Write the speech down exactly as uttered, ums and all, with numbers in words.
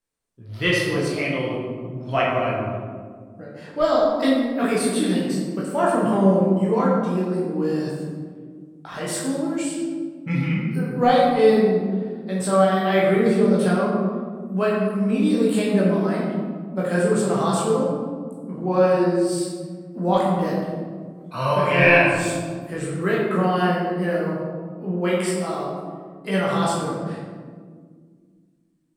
This was handled like what I wanted. Right. Well, and okay, so two things. With Far From Home, you are dealing with high schoolers, Mhm. uh, right? And and so I I agree with you on the tone. What immediately came to mind, because it was in a hospital, was Walking Dead. Oh, yeah. Because 'cause Rick Grimes, you know, wakes up in a hospital.